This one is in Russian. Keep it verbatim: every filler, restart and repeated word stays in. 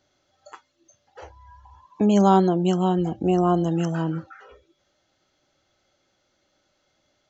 милана милана милана милана